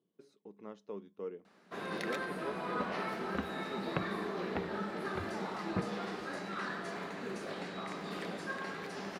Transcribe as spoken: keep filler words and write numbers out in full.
от нашата аудитория.